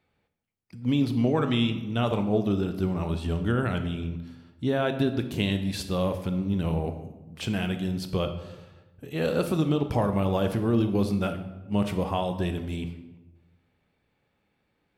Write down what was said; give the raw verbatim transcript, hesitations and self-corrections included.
it means more to me now that I'm older than it did when I was younger. I mean, yeah, I did the candy stuff and, you know, shenanigans, but yeah, for the middle part of my life, it really wasn't that much of a holiday to me.